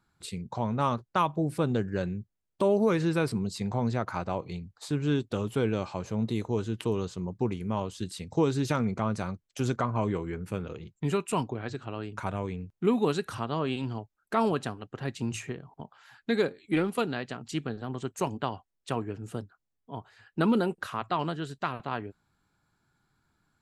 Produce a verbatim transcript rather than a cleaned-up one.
情况，那大部分的人都会是在什么情况下卡到阴？是不是得罪了好兄弟，或者是做了什么不礼貌的事情，或者是像你刚刚讲，就是刚好有缘分而已？你说撞鬼还是卡到阴？卡到阴。如果是卡到阴哦，刚刚我讲的不太精确哦。那个缘分来讲，基本上都是撞到叫缘分哦，能不能卡到那就是大大缘。